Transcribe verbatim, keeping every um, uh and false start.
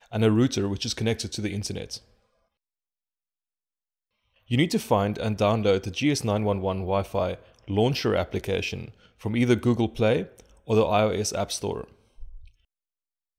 and a router which is connected to the internet. You need to find and download the G S nine one one Wi-Fi launcher application from either Google Play or the iOS App Store.